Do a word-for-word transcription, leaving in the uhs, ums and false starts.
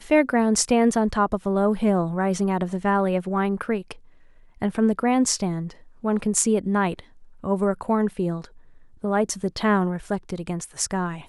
Fairground stands on top of a low hill rising out of the valley of Wine Creek, and from the grandstand, one can see at night, over a cornfield, the lights of the town reflected against the sky.